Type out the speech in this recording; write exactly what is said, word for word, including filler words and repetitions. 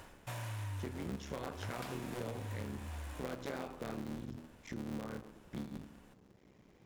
Javindra Charvel and Rajabali Jumabhoy.